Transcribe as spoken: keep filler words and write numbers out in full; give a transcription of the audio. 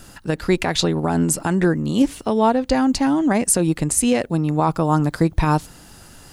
The creek actually runs underneath a lot of downtown, right? So you can see it when you walk along the creek path.